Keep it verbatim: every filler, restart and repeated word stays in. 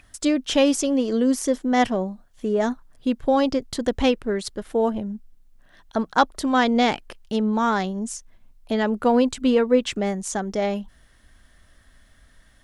Still chasing the elusive metal, Thea, he pointed to the papers before him. I'm up to my neck in mines, and I'm going to be a rich man someday.